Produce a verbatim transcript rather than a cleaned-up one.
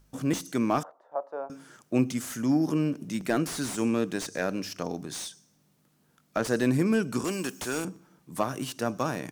noch nicht gemacht hatte, und die Fluren die ganze Summe des Erdenstaubes. Als er den Himmel gründete, war ich dabei.